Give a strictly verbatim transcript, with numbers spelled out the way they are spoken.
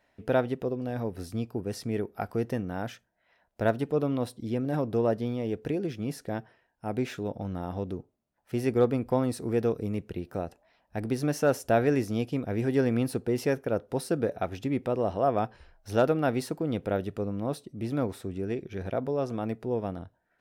pravdepodobného vzniku vesmíru, ako je ten náš, pravdepodobnosť jemného doladenia je príliš nízka, aby šlo o náhodu. Fyzik Robin Collins uviedol iný príklad. Ak by sme sa stavili s niekým a vyhodili mincu päťdesiat krát po sebe a vždy by padla hlava, vzhľadom na vysokú nepravdepodobnosť by sme usúdili, že hra bola zmanipulovaná.